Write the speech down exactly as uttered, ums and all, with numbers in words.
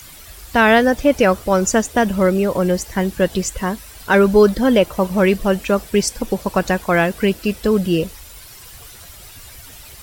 তাৰানাথে তেওঁক পঞ্চাছটা ধৰ্মীয় অনুষ্ঠান প্ৰতিষ্ঠা আৰু বৌদ্ধ লেখক হৰিভদ্ৰক পৃষ্ঠপোষকতা কৰাৰ কৃতিত্বও দিয়ে।